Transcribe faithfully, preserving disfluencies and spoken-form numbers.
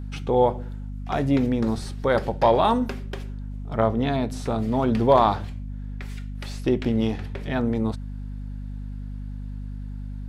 что один минус p пополам равняется ноль целых две десятых в степени n минус